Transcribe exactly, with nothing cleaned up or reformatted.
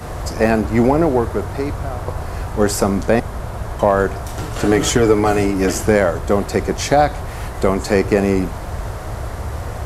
And you want to work with PayPal or some bank card to make sure the money is there. Don't take a check, don't take any